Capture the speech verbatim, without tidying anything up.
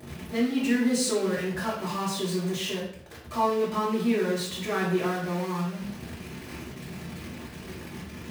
Then he drew his sword and cut the hawsers of the ship, calling upon the heroes to drive the Argo on.